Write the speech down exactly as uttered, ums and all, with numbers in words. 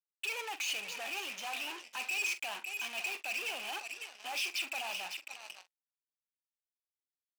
queden exempts de realitzar-lo aquells que, en aquell període, l'hagin superada.